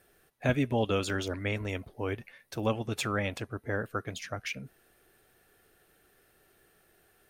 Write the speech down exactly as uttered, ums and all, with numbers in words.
Heavy bulldozers are mainly employed to level the terrain to prepare it for construction.